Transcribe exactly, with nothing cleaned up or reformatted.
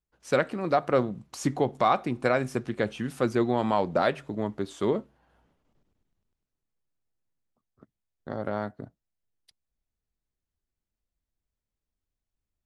Será que não dá pra o psicopata entrar nesse aplicativo e fazer alguma maldade com alguma pessoa? Caraca.